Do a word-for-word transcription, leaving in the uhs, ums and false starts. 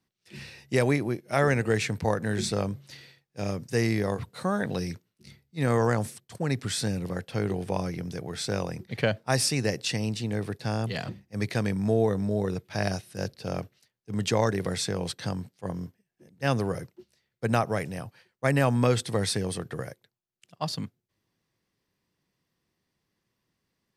Yeah, we, we our integration partners, um, uh, they are currently, you know, around twenty percent of our total volume that we're selling. Okay. I see that changing over time yeah. and becoming more and more the path that uh, the majority of our sales come from down the road, but not right now. Right now, most of our sales are direct. Awesome.